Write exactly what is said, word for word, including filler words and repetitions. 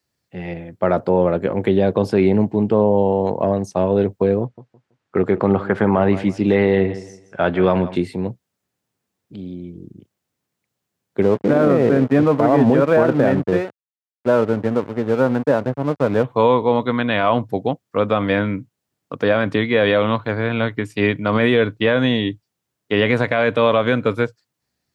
eh, para todo, ¿verdad? Que aunque ya conseguí en un punto avanzado del juego, creo que con los jefes más difíciles ayuda muchísimo. Y creo que Claro, te entiendo estaba porque muy yo fuerte antes. realmente, claro, te entiendo porque yo realmente antes cuando salió el juego como que me negaba un poco, pero también no te voy a mentir que había unos jefes en los que sí no me divertían y quería que se acabe todo rápido, entonces